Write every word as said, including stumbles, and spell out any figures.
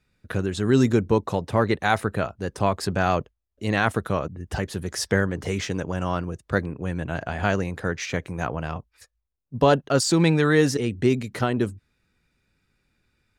There's a really good book called Target Africa that talks about, in Africa, the types of experimentation that went on with pregnant women. I, I highly encourage checking that one out. But assuming there is a big kind of